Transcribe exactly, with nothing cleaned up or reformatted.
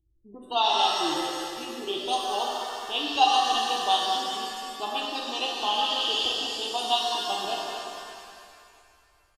ਗੁਰਦਾਰਾ ਸੀ ਇਸ ਲੇਖਕ ਕੋਲ ਕਈ ਕਾਲਾਂ ਕਰਨ ਦੇ ਬਾਵਜੂਦ ਵੀ ਸਮੇਂ ਸਿਰ ਮੇਰੇ ਪਾਣੀ ਦੇ ਖੇਤਰ ਦੀ ਸੇਵਾ ਨਾਲ ਸੰਬੰਧਿਤ